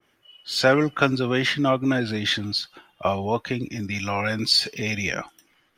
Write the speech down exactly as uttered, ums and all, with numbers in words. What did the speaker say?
Several conservation organizations are working in the Lawrence area.